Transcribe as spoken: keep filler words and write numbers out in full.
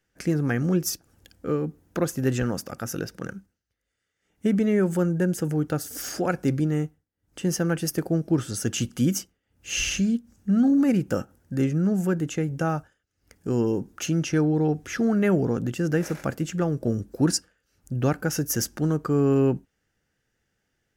clienți mai mulți, prostii de genul ăsta, ca să le spunem. Ei bine, eu vă îndemn să vă uitați foarte bine ce înseamnă aceste concursuri, să citiți și nu merită. Deci nu văd de ce ai da uh, cinci euro și un euro. De ce îți dai să participi la un concurs doar ca să ți se spună că